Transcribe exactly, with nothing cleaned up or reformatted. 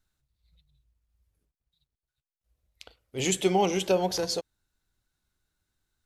Mais justement, juste avant que ça sorte.